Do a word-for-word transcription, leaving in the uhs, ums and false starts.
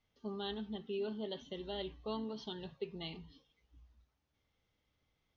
Humanos nativos de la selva del Congo son los pigmeos.